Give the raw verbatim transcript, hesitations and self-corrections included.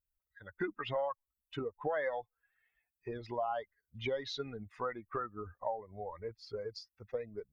And a Cooper's Hawk to a quail is like Jason and Freddy Krueger all in one. It's uh, it's the thing that